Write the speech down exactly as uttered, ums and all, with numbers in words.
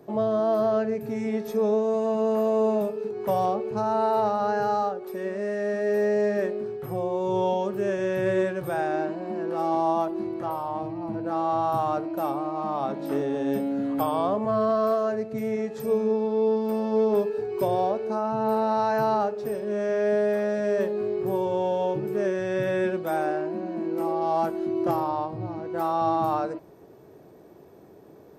আমার কিছু কথা আছে ভোরের বেলা তারার কাছে, আমার কিছু কথা আছে ভোরের বেলা তারার